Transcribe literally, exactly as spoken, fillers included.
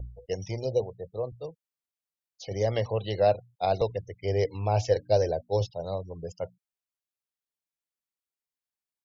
porque entiendo de bote pronto, sería mejor llegar a algo que te quede más cerca de la costa, ¿no? Donde está